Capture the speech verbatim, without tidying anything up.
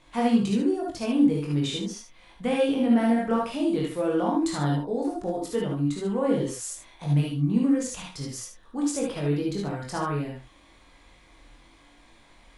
Having duly obtained their commissions, they in a manner blockaded for a long time all the ports belonging to the Royalists, and made numerous captives, which they carried into Barataria.